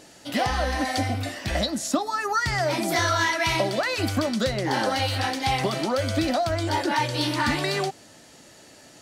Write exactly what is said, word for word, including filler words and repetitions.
Go! And so I ran. And so I ran. Away from there. Away from there. But right behind. But right behind. Me.